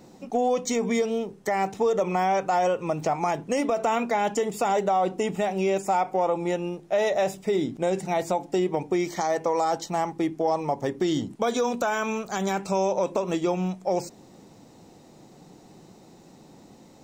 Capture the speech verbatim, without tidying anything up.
cô chia viên cà thưa đầm na đại mình chạm mạnh ní bà tam cà trên sai đòi tim nhẹ nghe xa bò miền a ét pê nơi ngày sọc ti bằng pi khai tàu la nam pi pon mà phải pi bà dùng tam anh nhà thô ô tô nội dung